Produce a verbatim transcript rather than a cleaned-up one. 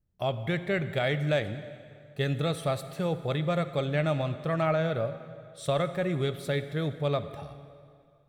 Updated guideline କେନ୍ଦ୍ର ସ୍ୱାସ୍ଥ୍ୟ ଓ ପରିବାର କଲ୍ୟାଣ ମନ୍ତ୍ରଣାଳୟର ସରକାରୀ ୱେବସାଇଟରେ ଉପଲବ୍ଧ।